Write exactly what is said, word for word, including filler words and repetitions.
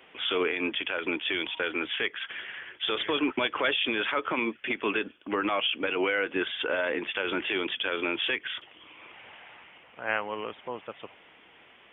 so in two thousand two and two thousand six. So I suppose my question is, how come people did were not made aware of this uh, in two thousand two and two thousand six? Uh, well, I suppose that's up